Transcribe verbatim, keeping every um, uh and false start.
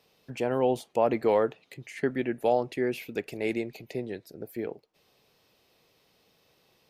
General's Bodyguard contributed volunteers for the Canadian contingents in the field.